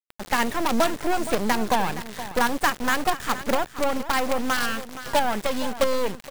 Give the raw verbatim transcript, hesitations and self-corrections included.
การเข้ามาเบิ้ลเครื่องเสียงดังก่อนหลังจากนั้นก็ขับรถวนไปวนมาก่อนจะยิงปืน